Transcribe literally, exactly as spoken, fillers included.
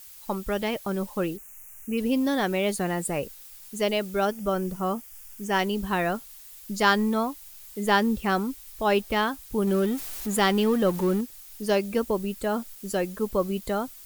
সম্প্ৰদায় অনুসৰি বিভিন্ন নামেৰে জনা যায়, যেনে ব্ৰতবন্ধ, জানিভাৰহ, জান্য, জানধ্যাম, পইতা, পুনুল, জানেউ লগুন, যজ্ঞোপৱিত, যজ্ঞোপৱিত